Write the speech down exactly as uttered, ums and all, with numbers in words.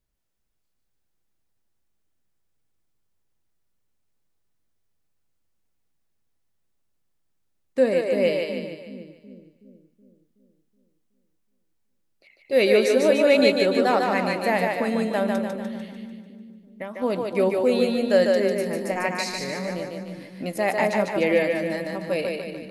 对对对，有时候因为你得不到他，你在婚姻当中，然后有婚姻的这一层加持，然后你你再爱上别人，可能他会。